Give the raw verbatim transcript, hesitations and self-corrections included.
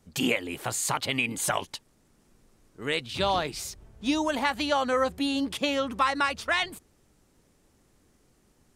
dearly for such an insult. Rejoice. You will have the honor of being killed by my trans...